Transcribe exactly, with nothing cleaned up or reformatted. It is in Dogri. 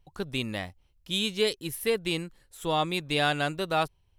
मुक्ख दिन ऐ की जे इस्सै दिन स्वामी दयानंद दा